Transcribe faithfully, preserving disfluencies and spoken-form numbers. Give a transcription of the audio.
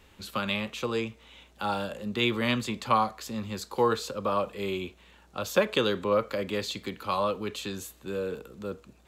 financially. Uh, and Dave Ramsey talks in his course about a, a secular book, I guess you could call it, which is the, the